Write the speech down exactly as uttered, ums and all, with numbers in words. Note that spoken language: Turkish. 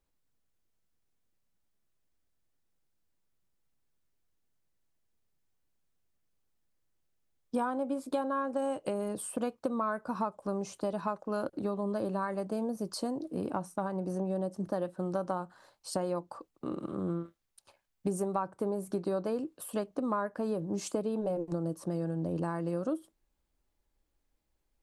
Yani biz genelde, eee, sürekli marka haklı, müşteri haklı yolunda ilerlediğimiz için, iii, aslında, hani, bizim yönetim tarafında da şey yok, ımm, bizim vaktimiz gidiyor değil, sürekli markayı, müşteriyi memnun etme yönünde ilerliyoruz.